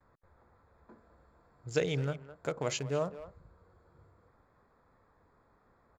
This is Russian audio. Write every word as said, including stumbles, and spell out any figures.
Взаимно. Как ваши дела?